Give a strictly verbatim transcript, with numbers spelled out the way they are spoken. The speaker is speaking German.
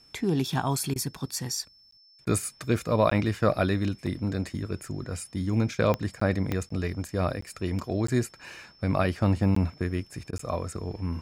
natürlicher Ausleseprozess. Das trifft aber eigentlich für alle wildlebenden Tiere zu, dass die Jungensterblichkeit im ersten Lebensjahr extrem groß ist. Beim Eichhörnchen bewegt sich das auch so um